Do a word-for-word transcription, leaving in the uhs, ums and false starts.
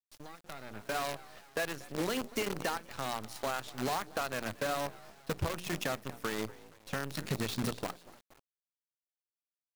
Locked On N F L. That is linkedin.com slash locked on NFL to post your job for free. Terms and conditions apply.